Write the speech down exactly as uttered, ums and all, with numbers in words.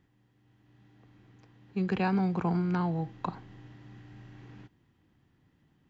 и грянул гром на окко